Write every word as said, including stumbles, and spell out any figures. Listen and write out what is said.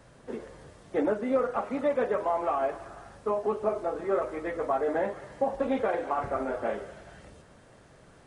कि नजरिए और अकीदे का जब मामला आए तो उस वक्त नजरिए और अकीदे के बारे में पुख्तगी का इजहार करना चाहिए।